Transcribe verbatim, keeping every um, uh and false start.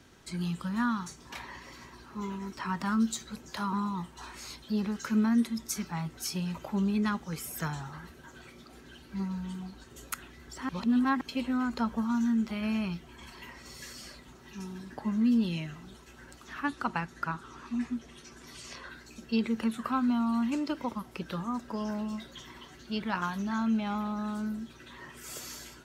중이고요. 어, 다다음 주부터 일을 그만둘지 말지 고민하고 있어요. 음, 하는 말 필요하다고 하는데 음, 고민이에요. 할까 말까. 일을 계속하면 힘들 것 같기도 하고 일을 안 하면